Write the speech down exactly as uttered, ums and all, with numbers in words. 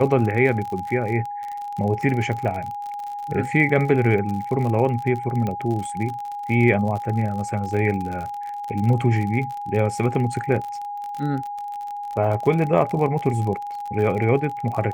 الرياضة اللي هي بيكون فيها إيه مواتير بشكل عام. مم. في جنب الر- الفورمولا واحد في فورمولا اتنين و تلاتة، في أنواع تانية مثلا زي ال- الموتو جي بي اللي هي سباقات الموتوسيكلات. مم. فكل ده يعتبر موتور سبورت، ريا- رياضة محركات